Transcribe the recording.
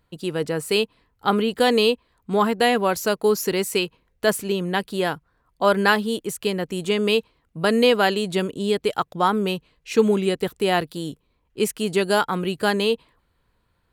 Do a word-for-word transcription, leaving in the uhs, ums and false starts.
کی وجہ سے امریکا نے معاہدہ ورسائے کو سرے سے تسلیم نہ کیا اور نہ ہی اس کے نتیجے میں بننے والی جمعیت اقوام میں شمولیت اختیار کی اس کی جگہ امریکا نے